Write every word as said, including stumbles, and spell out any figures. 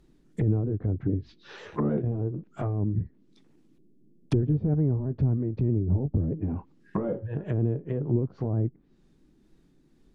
in other countries. Right. And um, they're just having a hard time maintaining hope right now. Right. And it, it looks like